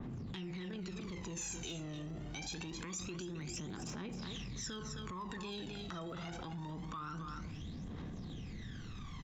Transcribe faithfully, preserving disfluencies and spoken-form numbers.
I'm having difficulties in actually breastfeeding my son outside, so probably I would have a mobile